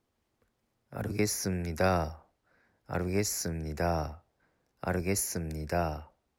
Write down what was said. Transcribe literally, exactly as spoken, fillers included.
알겠습니다. 알겠습니다. 알겠습니다.